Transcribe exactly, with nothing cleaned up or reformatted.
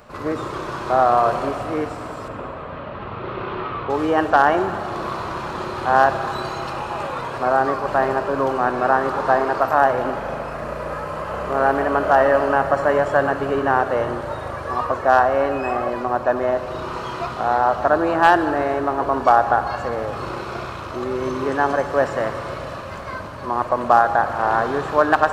This, uh, this is uwian time at marami po tayong natulungan, marami po tayong napakain, marami naman tayong napasaya sa nabigay natin, mga pagkain, may mga damit, uh, karamihan may mga pambata kasi yun ang request eh, mga pambata. Uh, usual na kasi